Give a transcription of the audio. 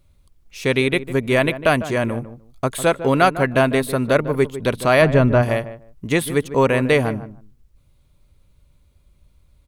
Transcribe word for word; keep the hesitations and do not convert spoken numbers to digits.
ਸਰੀਰਕ ਵਿਗਿਆਨਕ ਢਾਂਚਿਆਂ ਨੂੰ ਅਕਸਰ ਉਨ੍ਹਾਂ ਖੱਡਾਂ ਦੇ ਸੰਦਰਭ ਵਿੱਚ ਦਰਸਾਇਆ ਜਾਂਦਾ ਹੈ ਜਿਸ ਵਿੱਚ ਉਹ ਰਹਿੰਦੇ ਹਨ।